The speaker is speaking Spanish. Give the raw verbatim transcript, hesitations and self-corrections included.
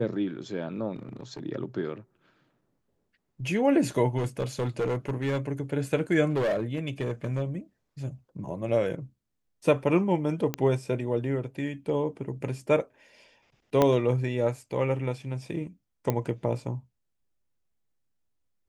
terrible, o sea, no, no, no sería lo peor. Yo igual escojo estar soltero de por vida porque para estar cuidando a alguien y que dependa de mí, o sea, no, no la veo. O sea, por un momento puede ser igual divertido y todo, pero para estar todos los días, toda la relación así, como que paso.